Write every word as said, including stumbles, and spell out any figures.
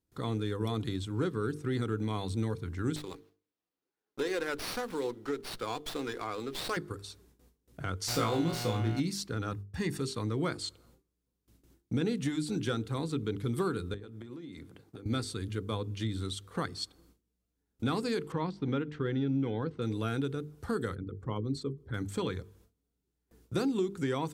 on the Orontes River, three hundred miles north of Jerusalem. They had had several good stops on the island of Cyprus, at Salamis on the east and at Paphos on the west. Many Jews and Gentiles had been converted. They had believed the message about Jesus Christ. Now they had crossed the Mediterranean north and landed at Perga in the province of Pamphylia. Then Luke, the author